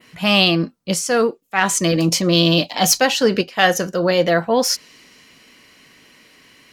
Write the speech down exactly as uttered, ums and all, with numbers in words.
pain is so fascinating to me, especially because of the way their whole